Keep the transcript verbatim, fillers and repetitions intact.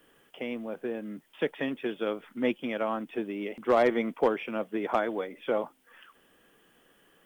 came within six inches of making it onto the driving portion of the highway. So